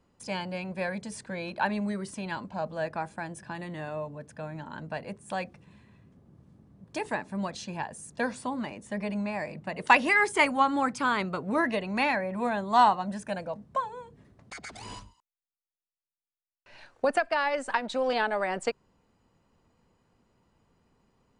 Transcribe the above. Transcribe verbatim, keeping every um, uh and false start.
Standing, very discreet. I mean, we were seen out in public. Our friends kind of know what's going on, but it's like different from what she has. They're soulmates. They're getting married. But if I hear her say one more time, but we're getting married, we're in love, I'm just gonna go, boom. What's up, guys? I'm Giuliana Rancic.